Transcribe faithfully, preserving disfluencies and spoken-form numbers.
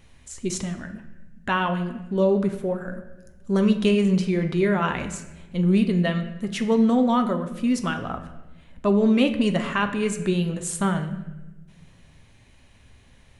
he stammered, bowing low before her. "Let me gaze into your dear eyes and read in them that you will no longer refuse my love, but will make me the happiest being the sun."